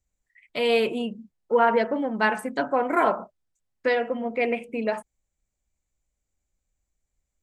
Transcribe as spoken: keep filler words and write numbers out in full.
eh, y o había como un barcito con rock, pero como que el estilo